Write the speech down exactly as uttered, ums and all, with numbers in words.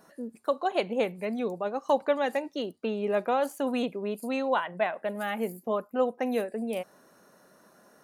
คือเขาก็เห็นๆกันอยู่ มันก็คบกันมาตั้งกี่ปี แล้วก็สวีตวีตวิวหวานแหววกันมา เห็นโพสต์รูปตั้งเยอะตั้งแยะ